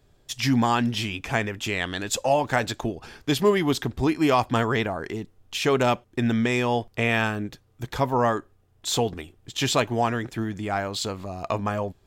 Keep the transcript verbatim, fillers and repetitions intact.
Jumanji kind of jam, and it's all kinds of cool. This movie was completely off my radar. It showed up in the mail, and the cover art sold me. It's just like wandering through the aisles of uh, of my old